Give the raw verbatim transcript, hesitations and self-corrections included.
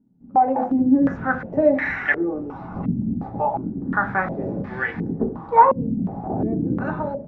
Body was in hers perfect too. Everyone was awesome. Perfect. Great. Yeah. The whole